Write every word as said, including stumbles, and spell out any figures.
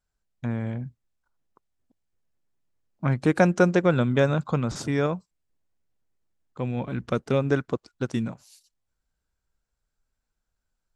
Eh, Oye, ¿qué cantante colombiano es conocido como el patrón del pop latino?